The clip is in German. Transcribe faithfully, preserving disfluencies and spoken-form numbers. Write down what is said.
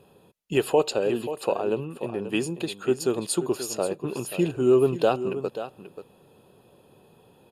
Ihr Vorteil liegt vor allem in den wesentlich kürzeren Zugriffszeiten und viel höheren Datenübertragung.